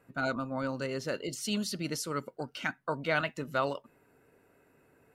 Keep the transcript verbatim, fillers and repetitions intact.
about Memorial Day is that it seems to be this sort of orca- organic development